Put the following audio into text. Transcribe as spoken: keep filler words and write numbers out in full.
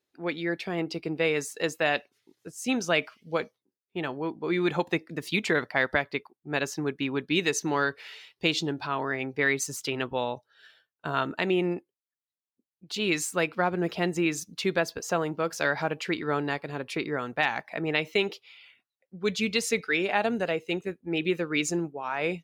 what you're trying to convey is, is that it seems like what, you know, what we would hope the, the future of chiropractic medicine would be, would be this more patient empowering, very sustainable. Um, I mean, geez, like Robin McKenzie's two best selling books are How to Treat Your Own Neck and How to Treat Your Own Back. I mean, I think, would you disagree, Adam, that I think that maybe the reason why